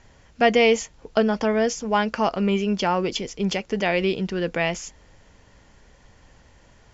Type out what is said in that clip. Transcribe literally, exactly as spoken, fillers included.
but there is A notorious one called amazing gel which is injected directly into the breasts